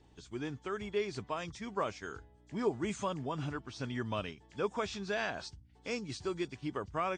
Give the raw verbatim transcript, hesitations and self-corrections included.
Just within thirty days of buying TwoBrusher. We'll refund one hundred percent of your money, no questions asked, and you still get to keep our product